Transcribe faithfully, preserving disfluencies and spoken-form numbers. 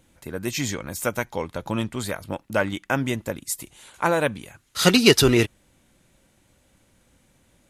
La decisione è stata accolta con entusiasmo dagli ambientalisti. Al Arabiya.